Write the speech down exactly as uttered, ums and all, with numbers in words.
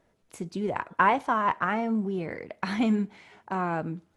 to do that. I thought, I am weird. I'm, um,